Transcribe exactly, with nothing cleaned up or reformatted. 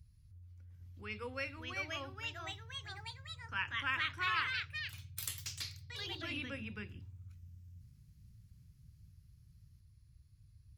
Wiggle, wiggle, wiggle, wiggle, wiggle, wiggle, wiggle, wiggle, wiggle. Clap, clap, clap. Boogie, boogie, boogie, boogie.